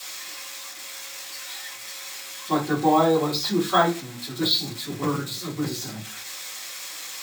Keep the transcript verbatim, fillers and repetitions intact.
But the boy was too frightened to listen to words of wisdom.